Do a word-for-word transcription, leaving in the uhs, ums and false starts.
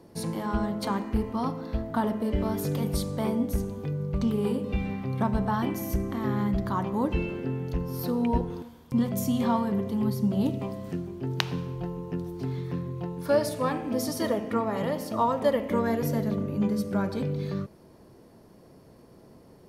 uh, chart paper, color paper, sketch pens, clay, rubber bands and cardboard. So let's see how everything was made. First one, this is a retrovirus. All the retroviruses that are in this project